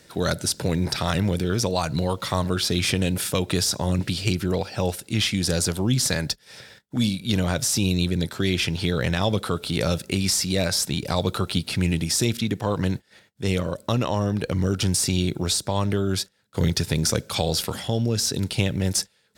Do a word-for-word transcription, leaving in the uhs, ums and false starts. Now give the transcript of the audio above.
We're at this point in time where there is a lot more conversation and focus on behavioral health issues as of recent. We, you know, have seen even the creation here in Albuquerque of A C S, the Albuquerque Community Safety Department. They are unarmed emergency responders going to things like calls for homeless encampments.